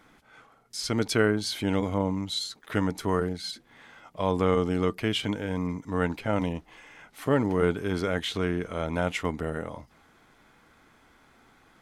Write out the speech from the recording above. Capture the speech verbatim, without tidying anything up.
cemeteries, funeral homes, crematories, although the location in Marin County, Fernwood, is actually a natural burial.